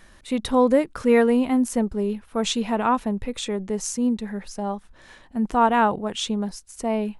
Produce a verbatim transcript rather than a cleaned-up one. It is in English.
She told it clearly and simply, for she had often pictured this scene to herself and thought out what she must say.